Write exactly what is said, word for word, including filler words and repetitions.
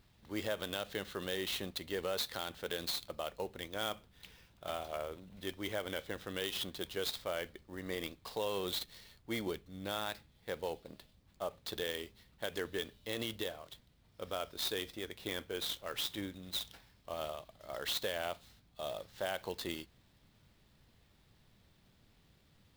We have enough information to give us confidence about opening up. Uh, did we have enough information to justify remaining closed? We would not have opened up today had there been any doubt about the safety of the campus, our students, uh, our staff, uh, faculty.